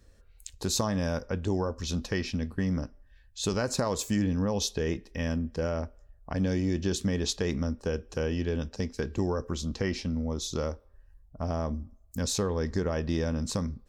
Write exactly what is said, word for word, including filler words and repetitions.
to sign a, a dual representation agreement. So that's how it's viewed in real estate. And uh, I know you had just made a statement that uh, you didn't think that dual representation was uh, um, necessarily a good idea. And in some